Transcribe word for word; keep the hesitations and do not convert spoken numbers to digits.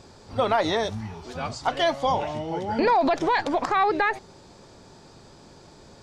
No, not yet. I can't fall. No, but what? How does?